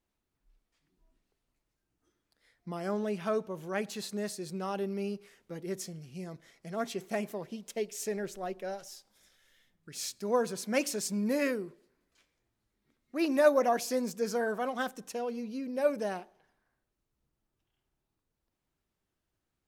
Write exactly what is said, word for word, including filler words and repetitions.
My only hope of righteousness is not in me, but it's in Him. And aren't you thankful He takes sinners like us, restores us, makes us new? We know what our sins deserve. I don't have to tell you. You know that.